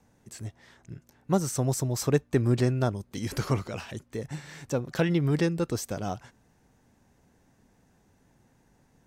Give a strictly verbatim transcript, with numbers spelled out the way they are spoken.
ですね。うん、まずそもそもそれって無限なのっていうところから入って、じゃあ仮に無限だとしたら